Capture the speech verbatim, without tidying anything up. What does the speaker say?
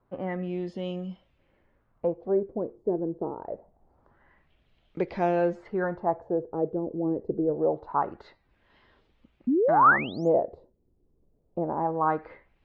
am using a three point seven five because here in Texas, I don't want it to be a real tight um, knit. And I like